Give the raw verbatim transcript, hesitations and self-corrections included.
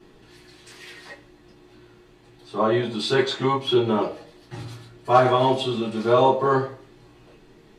So I used the six scoops and the five ounces of developer